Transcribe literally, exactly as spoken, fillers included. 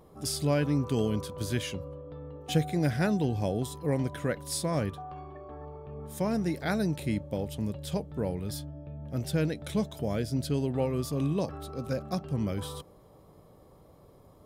the sliding door into position, checking the handle holes are on the correct side. Find the Allen key bolt on the top rollers and turn it clockwise until the rollers are locked at their uppermost.